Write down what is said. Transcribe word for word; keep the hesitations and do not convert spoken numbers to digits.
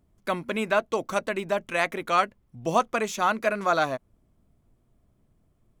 Company ਦਾ ਧੋਖਾਧੜੀ ਦਾ track record ਬਹੁਤ ਪਰੇਸ਼ਾਨ ਕਰਨ ਵਾਲਾ ਹੈ।